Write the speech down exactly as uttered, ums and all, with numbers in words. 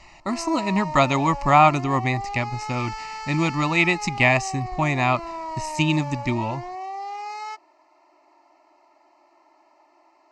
Ursula and her brother were proud of the romantic episode and would relate it to guests and point out the scene of the duel.